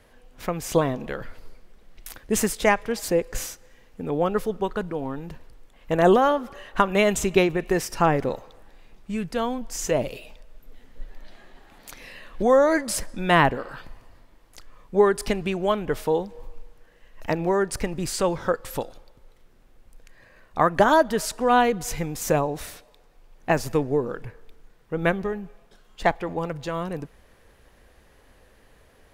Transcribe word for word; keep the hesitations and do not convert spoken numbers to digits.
from slander. This is chapter six in the wonderful book Adorned. And I love how Nancy gave it this title, You Don't Say. Words matter. Words can be wonderful, and words can be so hurtful. Our God describes himself as the Word. Remember in chapter one of John? In the